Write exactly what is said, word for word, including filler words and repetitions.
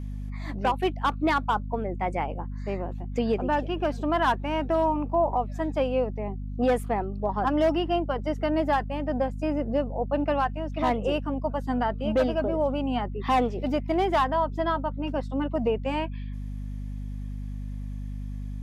Profit अपने आप आपको मिलता जाएगा। सही बात है। तो ये बाकी कस्टमर आते हैं तो उनको ऑप्शन चाहिए होते हैं। यस मैम, बहुत। हम लोग ही कहीं परचेज करने जाते हैं तो दस चीज जब ओपन करवाते हैं उसके बाद एक हमको पसंद आती है, कभी कभी वो भी नहीं आती। हाँ जी। तो जितने ज्यादा ऑप्शन आप अपने कस्टमर को देते हैं